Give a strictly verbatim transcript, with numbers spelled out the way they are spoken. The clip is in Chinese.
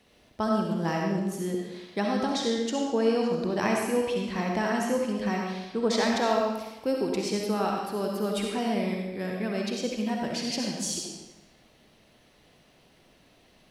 帮你们来募资。然后当时中国也有很多的 I C O 平台，但 I C O 平台如果是按照硅谷这些做做做区块链的人人认为这些平台本身是很奇